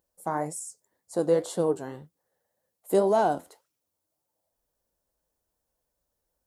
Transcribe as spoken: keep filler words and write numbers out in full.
sacrifice so their children feel loved.